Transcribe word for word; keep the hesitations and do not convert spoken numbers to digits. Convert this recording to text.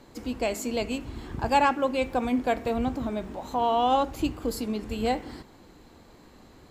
Recipe कैसी लगी। अगर आप लोग एक कमेंट करते हो ना तो हमें बहुत ही खुशी मिलती है।